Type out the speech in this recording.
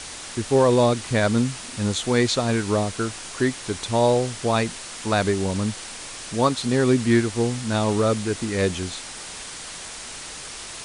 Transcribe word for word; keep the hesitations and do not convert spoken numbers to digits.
Before a log cabin, in a sway-sided rocker, creaked a tall, white, flabby woman, once nearly beautiful, now rubbed at the edges.